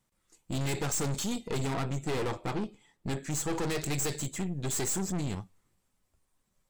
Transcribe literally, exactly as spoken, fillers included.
Il n'est personne qui, ayant habité alors Paris, ne puisse reconnaître l'exactitude de ces souvenirs.